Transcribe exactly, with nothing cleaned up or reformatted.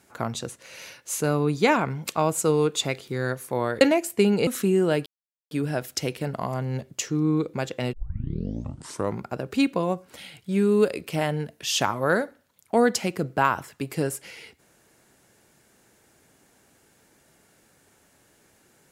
conscious. So yeah, also check here for the next thing. If you feel like you have taken on too much energy from other people, you can shower or take a bath, because